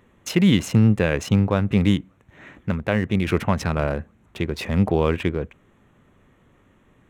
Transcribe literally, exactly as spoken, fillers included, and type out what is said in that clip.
七例新的新冠病例，那么单日病例数创下了这个全国这个